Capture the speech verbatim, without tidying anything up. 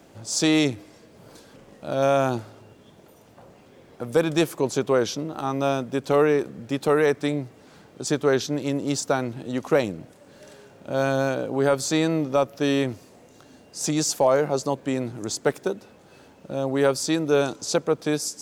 see uh, a very difficult situation and a deterior deteriorating situation in eastern Ukraine. Uh, we have seen that the ceasefire has not been respected. Uh, we have seen the separatists